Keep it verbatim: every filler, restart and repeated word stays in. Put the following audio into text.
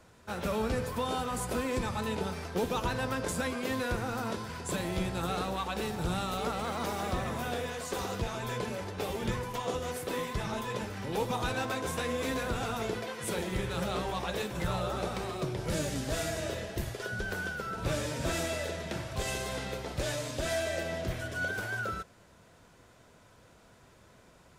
دولة فلسطين اعلنها وبعلمك زينها زينها واعلنها يا شعب اعلنها دولة فلسطين اعلنها وبعلمك زينها زينها واعلنها